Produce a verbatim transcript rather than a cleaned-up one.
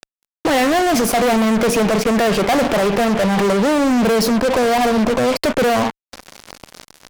Bueno, no necesariamente cien por ciento vegetales, por ahí pueden tener legumbres, un poco de algo, un poco de esto, pero